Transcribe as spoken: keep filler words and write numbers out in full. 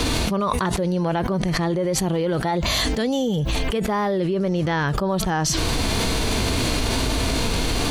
A Toñi Mora, concejal de Desarrollo Local. Toñi, ¿qué tal? Bienvenida, ¿cómo estás?